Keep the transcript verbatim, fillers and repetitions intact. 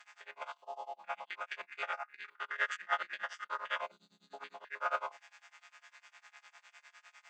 una motivación clara y creo que al final tienes que poner un poquito de